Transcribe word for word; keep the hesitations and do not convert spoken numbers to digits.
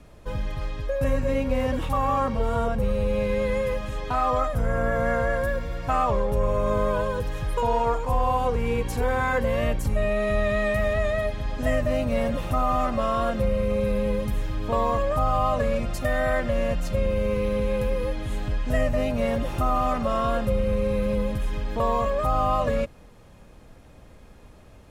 Living in harmony, our earth, our world, for all eternity. Living in harmony, for all eternity. Living in harmony, for all eternity.